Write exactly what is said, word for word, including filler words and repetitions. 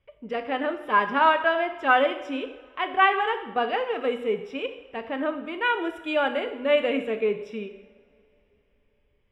जखन हम साझा ऑटोमे चढ़ैत छी आ ड्राइवरक बगलमे बैसैत छी तखन हम बिना मुस्कियौने नहि रहि सकैत छी।